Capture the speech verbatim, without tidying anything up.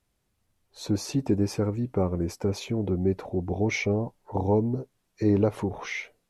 Ce site est desservi par les stations de métro Brochain, Rome et Lafourche.